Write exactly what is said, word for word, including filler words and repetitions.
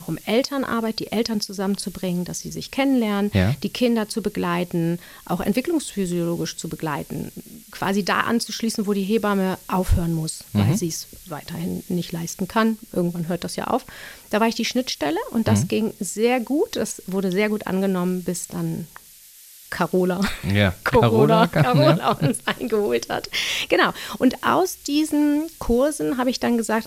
um Elternarbeit, die Eltern zusammenzubringen, dass sie sich kennenlernen, ja. die Kinder zu begleiten, auch entwicklungsphysiologisch zu begleiten, quasi da anzuschließen, wo die Hebamme aufhören muss, mhm. weil sie es weiterhin nicht leisten kann. Irgendwann hört das ja auf. Da war ich die Schnittstelle und das mhm. ging sehr gut. Das wurde sehr gut angenommen, bis dann Carola, ja. Corona, Carola, Carola ja. uns eingeholt hat. Genau. Und aus diesen Kursen habe ich dann gesagt,